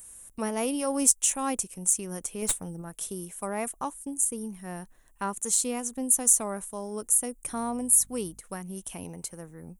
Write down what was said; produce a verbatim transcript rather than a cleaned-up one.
My lady always tried to conceal her tears from the Marquis, for I have often seen her, after she has been so sorrowful, look so calm and sweet when he came into the room.